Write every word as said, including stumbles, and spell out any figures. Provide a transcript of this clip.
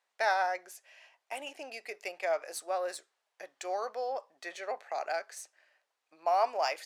bags, anything you could think of, as well as adorable digital products, mom life